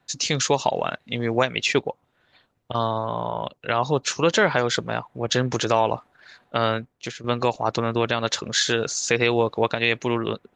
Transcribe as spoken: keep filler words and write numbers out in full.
是听说好玩，因为我也没去过。嗯、然后除了这儿还有什么呀？我真不知道了。嗯、就是温哥华、多伦多这样的城市，City Walk，我感觉也不如伦